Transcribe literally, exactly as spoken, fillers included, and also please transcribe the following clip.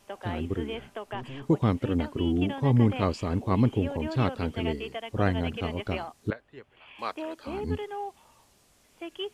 ทหารเรือเพื่อความตระหนักรู้ข้อมูลข่าวสารความมั่นคงของชาติทางทะเลรายงานข่าวอากาศและเทียบมากมาตรฐาน